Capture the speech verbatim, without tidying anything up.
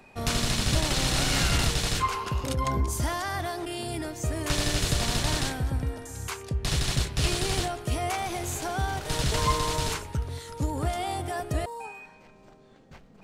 사랑이 없을 사람 이렇게 해서라도 후회가 돼.